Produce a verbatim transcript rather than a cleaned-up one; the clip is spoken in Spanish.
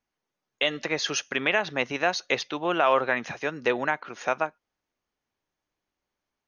Entre sus primeras medidas estuvo la organización de una cruzada.